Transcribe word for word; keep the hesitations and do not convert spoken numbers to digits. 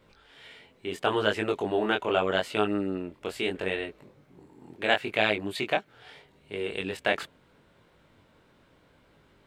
Y estamos haciendo como una colaboración, pues sí, entre gráfica y música. Eh, él está